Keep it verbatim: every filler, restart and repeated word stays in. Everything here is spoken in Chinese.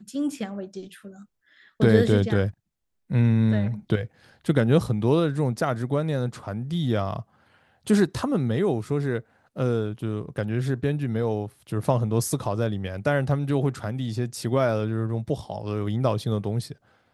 金钱为基础的，我觉得是这样。对对对，嗯，对，就感觉很多的这种价值观念的传递啊，就是他们没有说是，呃，就感觉是编剧没有就是放很多思考在里面，但是他们就会传递一些奇怪的，就是这种不好的有引导性的东西。